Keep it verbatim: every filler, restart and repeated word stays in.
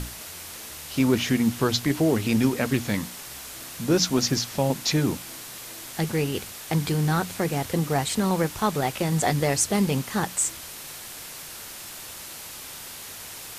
He was shooting first before he knew everything. This was his fault too. Agreed, and do not forget congressional Republicans and their spending cuts.